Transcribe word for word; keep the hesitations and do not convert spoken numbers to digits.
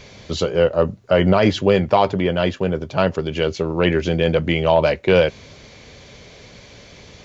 It was a, a, a nice win, thought to be a nice win at the time for the Jets. The Raiders didn't end up being all that good.